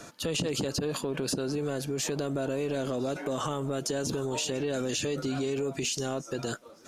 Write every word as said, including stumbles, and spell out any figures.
چون شرکت‌های خودروسازی مجبور شدن برای رقابت با هم و جذب مشتری روش‌های دیگه‌ای رو پیشنهاد بدن.